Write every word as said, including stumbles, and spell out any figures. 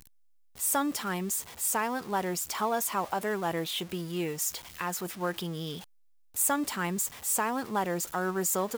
Sometimes, silent letters tell us how other letters should be used, as with working E. Sometimes, silent letters are a result